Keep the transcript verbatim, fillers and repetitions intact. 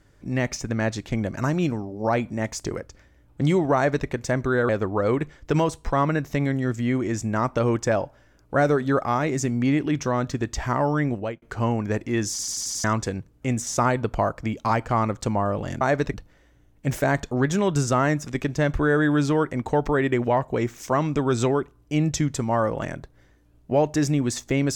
next to the Magic Kingdom, and I mean right next to it. When you arrive at the contemporary area of the road, the most prominent thing in your view is not the hotel. Rather, your eye is immediately drawn to the towering white cone that is Mountain inside the park, the icon of Tomorrowland. In fact, original designs of the contemporary resort incorporated a walkway from the resort into Tomorrowland. Walt Disney was famous